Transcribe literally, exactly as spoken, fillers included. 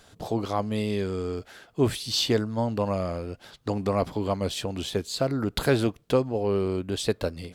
programmé euh, officiellement dans la, donc dans la programmation de cette salle le treize octobre euh, de cette année.